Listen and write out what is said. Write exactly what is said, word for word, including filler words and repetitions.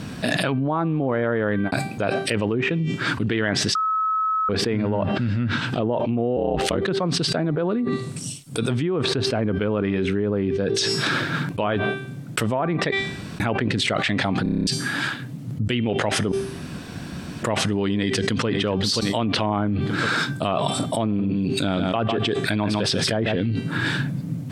And one more area in that, that evolution would be around sustainability. We're seeing a lot, mm-hmm. a lot more focus on sustainability, but the view of sustainability is really that by providing tech, helping construction companies be more profitable. Profitable, you need to complete jobs on time, uh, on uh, budget, and on specification.